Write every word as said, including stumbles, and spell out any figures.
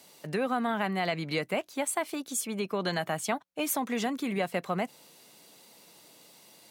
Deux romans ramenés à la bibliothèque, il y a sa fille qui suit des cours de natation et son plus jeune qui lui a fait promettre